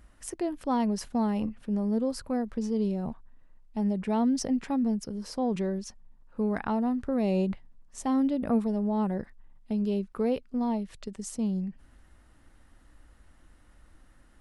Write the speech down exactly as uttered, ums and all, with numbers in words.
Mexican flag was flying from the little square Presidio, and the drums and trumpets of the soldiers, who were out on parade, sounded over the water and gave great life to the scene.